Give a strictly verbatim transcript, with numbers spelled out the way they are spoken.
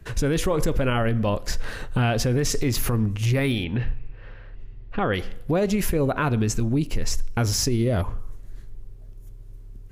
So this rocked up in our inbox. Uh, so this is from Jane. Harry, where do you feel that Adam is the weakest as a C E O?